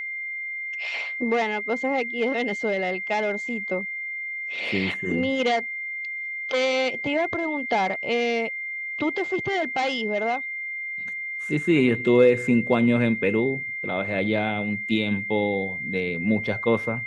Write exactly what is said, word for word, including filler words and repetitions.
Bueno, cosas aquí de Venezuela, el calorcito. Sí, sí. Mira, te, te iba a preguntar, eh, tú te fuiste del país, ¿verdad? Sí, sí, yo estuve cinco años en Perú, trabajé allá un tiempo de muchas cosas.